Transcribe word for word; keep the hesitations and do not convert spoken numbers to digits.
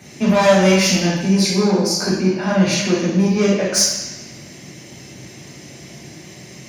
Any violation of these rules could be punished with immediate expulsion